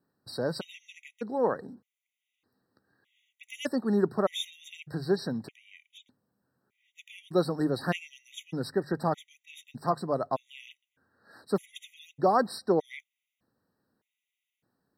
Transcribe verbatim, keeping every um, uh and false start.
process of the glory. I think we need to put our position to it doesn't leave us hanging. The scripture talks, talks about it. So God's story